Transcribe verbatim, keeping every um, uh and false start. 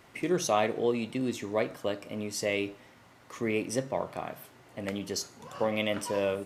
Computer side, all you do is you right click and you say create zip archive, and then you just bring it into